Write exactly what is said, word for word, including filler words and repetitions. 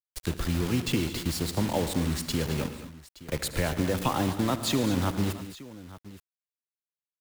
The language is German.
Priorität, hieß es vom Außenministerium. Experten der Vereinten Nationen hatten die